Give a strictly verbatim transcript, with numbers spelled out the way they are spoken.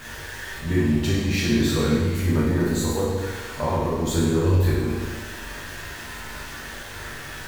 للجيش الإسرائيلي في مدينة صفد عبر مسيرات